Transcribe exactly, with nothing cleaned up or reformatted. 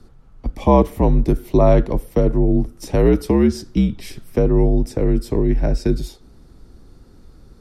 Apart from the flag of federal territories, each federal territory has its